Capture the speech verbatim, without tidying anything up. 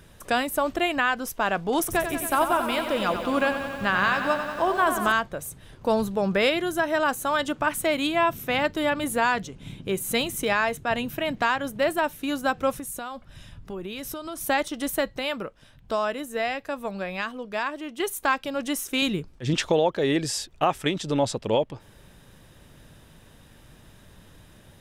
Cães são treinados para busca e salvamento em altura, na água ou nas matas. Com os bombeiros, a relação é de parceria, afeto e amizade, essenciais para enfrentar os desafios da profissão. Por isso, no sete de setembro, Thor e Zeca vão ganhar lugar de destaque no desfile. A gente coloca eles à frente da nossa tropa.